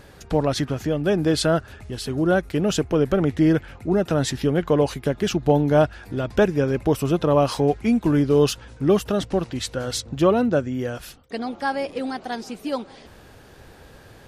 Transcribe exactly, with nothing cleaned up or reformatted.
por la situación de Endesa y asegura que no se puede permitir una transición ecológica que suponga la pérdida de puestos de trabajo, incluidos los transportistas. Yolanda Díaz. Que non cabe unha transición